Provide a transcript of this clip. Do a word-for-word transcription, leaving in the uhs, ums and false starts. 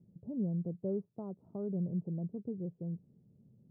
opinion that those thoughts harden into mental positions